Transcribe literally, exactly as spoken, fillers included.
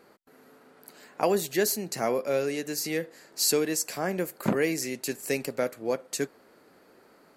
I was just in Tower earlier this year, so it is kind of crazy to think about what took